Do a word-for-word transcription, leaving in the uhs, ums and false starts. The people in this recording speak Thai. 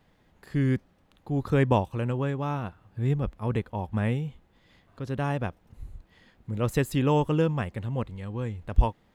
คือกูเคยบอกแล้วนะเว้ยว่าเฮ้ยแบบเอาเด็กออกไหมก็จะได้แบบเหมือนเราเซตซีโร่ก็เริ่มใหม่กันทั้งหมดอย่างเงี้ยเว้ยแต่พอ